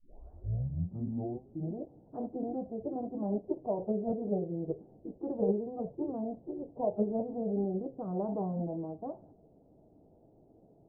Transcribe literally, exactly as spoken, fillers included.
అంత ఇందులో వచ్చేసి మనకి మంచి కాపర్ జరీ వేవింగ్, ఇక్కడ వేవింగ్ వచ్చి మంచి కాపర్ జరీ వేవింగ్ ఉంది, చాలా బాగుందన్నమాట.